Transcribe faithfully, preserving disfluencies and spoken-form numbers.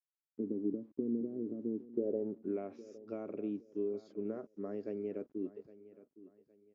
Edo gurasoen eragabetzearen lazgarritasuna mahaigaineratu dute.